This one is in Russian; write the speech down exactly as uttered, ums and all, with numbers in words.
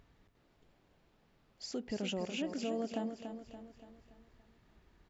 супер жоржик золото.